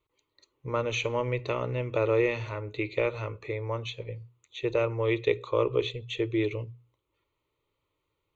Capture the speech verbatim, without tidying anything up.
من و شما می‌توانیم برای همدیگر همپیمان شویم، چه در محیط کار باشیم چه بیرون.